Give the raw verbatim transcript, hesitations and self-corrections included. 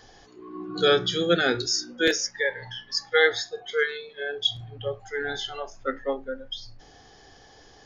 The Juvenile Space Cadet describes the training and indoctrination of patrol cadets.